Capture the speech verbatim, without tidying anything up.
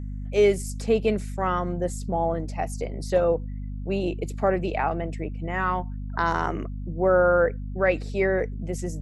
is taken from the small intestine. So we, it's part of the alimentary canal. Um, we're right here. This is